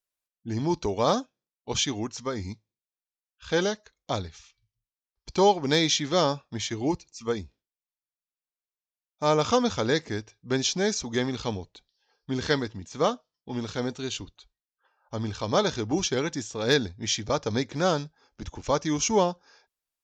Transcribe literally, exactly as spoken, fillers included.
לימוד תורה או שירות צבאי? חלק א'. פטור בני ישיבה משירות צבאי. ההלכה מחלקת בין שני סוגי מלחמות, מלחמת מצווה ומלחמת רשות. המלחמה לכיבוש ארץ ישראל משיבת עמי כנען בתקופת יהושע